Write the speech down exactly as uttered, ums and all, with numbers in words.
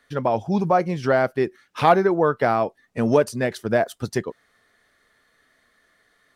about who the Vikings drafted, how did it work out, and what's next for that particular.